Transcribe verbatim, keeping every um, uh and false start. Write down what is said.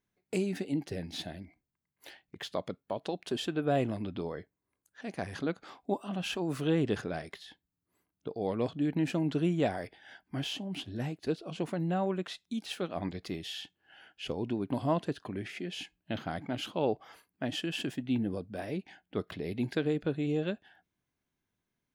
even intens zijn. Ik stap het pad op tussen de weilanden door. Gek eigenlijk hoe alles zo vredig lijkt. De oorlog duurt nu zo'n drie jaar, maar soms lijkt het alsof er nauwelijks iets veranderd is. Zo doe ik nog altijd klusjes en ga ik naar school. Mijn zussen verdienen wat bij door kleding te repareren.